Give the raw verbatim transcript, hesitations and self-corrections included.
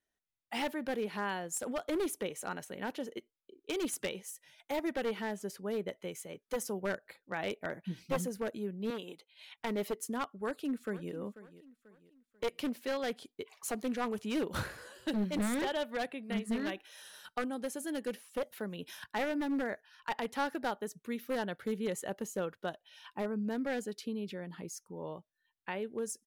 everybody has, well, any space, honestly, not just any space, everybody has this way that they say, this will work, right? Or mm-hmm. this is what you need. And if it's not working for working you, for you, for you, it can feel like it, something's wrong with you. Mm-hmm. Instead of recognizing mm-hmm. like, oh no, this isn't a good fit for me. I remember, I, I talk about this briefly on a previous episode, but I remember as a teenager in high school, I was